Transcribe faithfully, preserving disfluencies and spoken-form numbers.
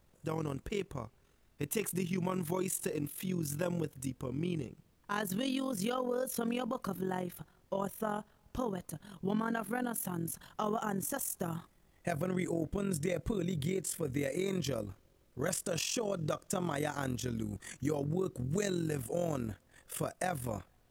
down on paper. It takes the human voice to infuse them with deeper meaning. As we use your words from your book of life, author, poet, woman of Renaissance, our ancestor. Heaven reopens their pearly gates for their angel. Rest assured, Doctor Maya Angelou, your work will live on forever